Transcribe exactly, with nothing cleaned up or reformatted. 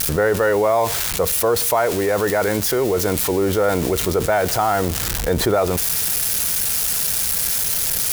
very, very well. The first fight we ever got into was in Fallujah, and which was a bad time in two thousand